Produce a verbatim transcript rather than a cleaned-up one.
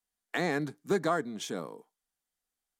and The Garden Show.